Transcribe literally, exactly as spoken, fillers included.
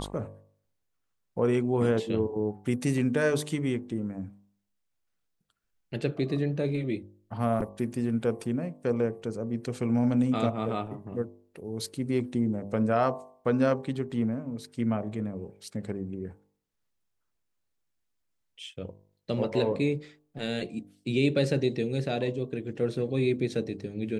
उसका। और एक वो है अच्छा। जो प्रीति जिंटा है, उसकी भी एक टीम है। अच्छा, प्रीति जिंटा की भी। हाँ, प्रीति जिंटा थी ना एक पहले एक्ट्रेस, अभी तो फिल्मों में नहीं हाँ काम हाँ हाँ करती, हाँ हाँ। बट उसकी भी एक टीम है। पंजाब पंजाब की जो टीम है उसकी मालकिन है वो, उसने खरीद ली है। अच्छा, तो मतलब और कि अ, यही पैसा देते होंगे सारे जो क्रिकेटर्स को, यही पैसा देते होंगे जो